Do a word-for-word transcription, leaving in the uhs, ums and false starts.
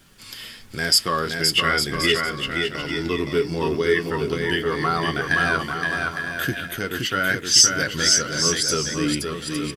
NASCAR has been trying to get, get a little bit more away from the bigger mile and a half cookie cutter tracks that make up most of the